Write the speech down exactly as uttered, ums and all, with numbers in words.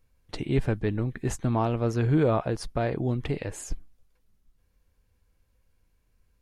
Die L T E-Verbindung ist normalerweise höher als bei U M T S.